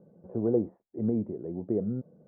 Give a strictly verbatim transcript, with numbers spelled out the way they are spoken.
to release immediately would be a